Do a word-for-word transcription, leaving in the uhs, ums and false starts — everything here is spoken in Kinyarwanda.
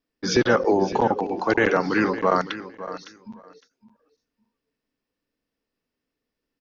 izira ubu bwoko bukorera muri rubanda